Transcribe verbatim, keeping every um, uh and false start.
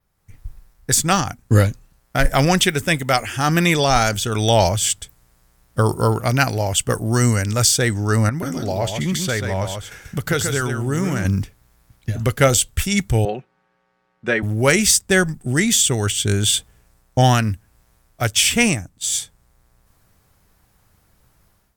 It's not. Right. I, I want you to think about how many lives are lost, or, or, or not lost, but ruined. Let's say ruined. Well, lost. lost. You can, you can say, say lost, lost because, because they're, they're ruined. ruined. Yeah. Because people, they waste their resources on a chance